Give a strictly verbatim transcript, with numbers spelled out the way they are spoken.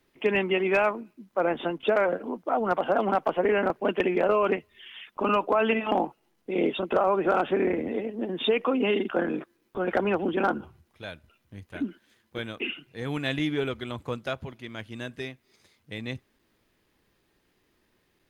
tienen vialidad para ensanchar una pasarela, una pasarela en los puentes ligadores, con lo cual, digamos, eh, son trabajos que se van a hacer en seco y, y con, el, con el camino funcionando. Claro, ahí está. Bueno, es un alivio lo que nos contás, porque imagínate en este